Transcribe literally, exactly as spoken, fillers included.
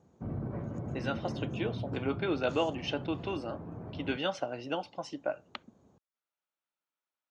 Les infrastructures sont développées aux abords du château Tauzin, qui devient sa résidence principale.